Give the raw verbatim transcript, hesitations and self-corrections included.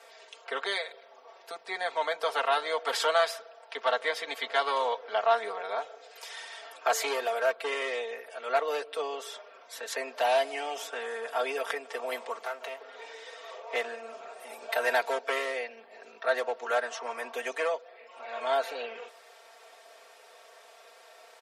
Creo que tú tienes momentos de radio, personas que para ti han significado la radio, ¿verdad? Así es, la verdad que a lo largo de estos sesenta años eh, ha habido gente muy importante en, en Cadena COPE, en, en Radio Popular en su momento. Yo quiero, además... Eh,